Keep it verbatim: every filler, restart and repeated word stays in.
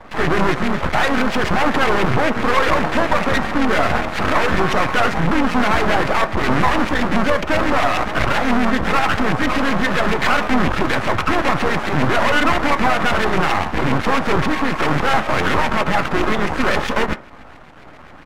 Gewinne feierliches Motor- und Hochbräu Oktoberfestbier. Freut uns auf das München-Highlight ab dem neunzehnten September. Rein in die Tracht und sichere dir deine Karten für das Oktoberfest in der Europapark Arena. Infos und Tickets unter europapark punkt de slash